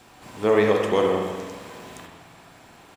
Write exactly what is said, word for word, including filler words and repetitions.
very hot water.